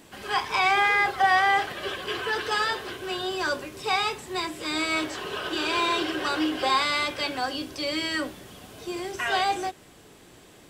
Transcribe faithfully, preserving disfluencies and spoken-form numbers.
Forever, you broke up with me over text message. Yeah, you want me back, I know you do. You said my